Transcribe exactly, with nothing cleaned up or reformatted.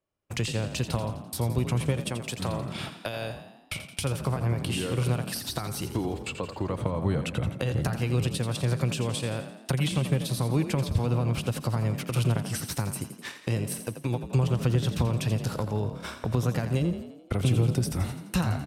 się, czy to samobójczą śmiercią, czy to e, przedawkowaniem jakichś różnorakich substancji. Było w przypadku Rafała Wojaczka. E, tak, jego życie właśnie zakończyło się tragiczną śmiercią samobójczą spowodowaną przedawkowaniem różnorakich substancji. Więc mo- można powiedzieć, że połączenie tych obu, obu zagadnień... Prawdziwy artysta. Tak.